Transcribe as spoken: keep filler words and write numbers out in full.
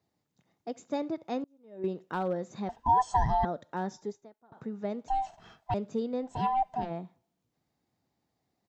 Extended engineering hours have also allowed us to step up preventive maintenance and repair.